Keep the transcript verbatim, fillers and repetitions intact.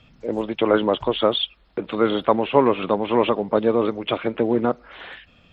hemos dicho las mismas cosas. Entonces estamos solos, estamos solos acompañados de mucha gente buena